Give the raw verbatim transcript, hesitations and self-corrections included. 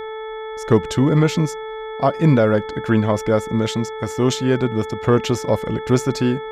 Scope two emissions are indirect greenhouse gas emissions associated with the purchase of electricity